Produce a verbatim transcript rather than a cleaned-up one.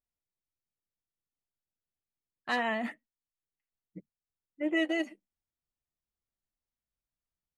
哎，对对对